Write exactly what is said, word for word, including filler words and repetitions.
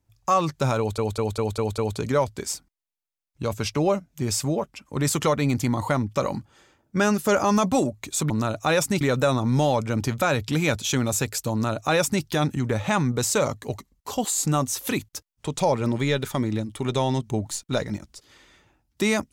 Allt det här åter, åter, åter, åter, åter, åter gratis. Jag förstår, det är svårt och det är såklart ingenting man skämtar om. Men för Anna Bok så när Arga Snickaren blev denna mardröm till verklighet tjugohundrasexton när Arga Snickaren gjorde hembesök och kostnadsfritt totalrenoverade familjen Toledano Boks lägenhet. Det